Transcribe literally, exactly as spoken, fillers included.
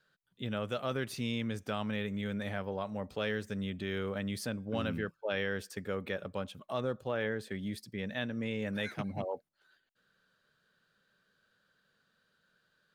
you know, the other team is dominating you and they have a lot more players than you do, and you send one mm. of your players to go get a bunch of other players who used to be an enemy and they come help.